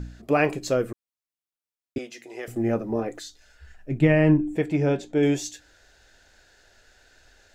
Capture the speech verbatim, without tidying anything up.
Blankets over. You can hear from the other mics. Again, fifty hertz boost.